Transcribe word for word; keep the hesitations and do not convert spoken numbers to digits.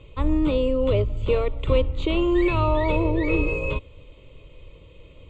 Funny with your twitching nose.